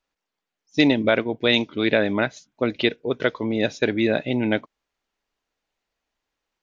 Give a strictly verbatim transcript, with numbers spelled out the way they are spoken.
Sin embargo, puede incluir además cualquier otra comida servida en una cocina.